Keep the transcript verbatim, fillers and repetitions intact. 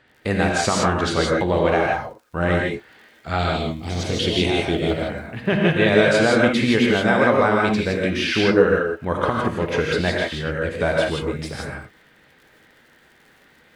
in that summer and just like blow it out, right? Um, I don't think she'd be happy about that. Yeah, that's, that would be two years from now. That would allow me to then do shorter, more comfortable trips next year if that's what needs to happen.